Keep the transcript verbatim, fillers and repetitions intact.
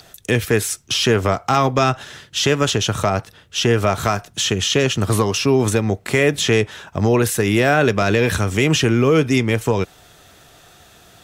אפס שבע ארבע שבע שש אחת שבע אחת שש שש. נחזור שוב, זה מוקד שאמור לסייע לבעלי רכבים שלא יודעים איפה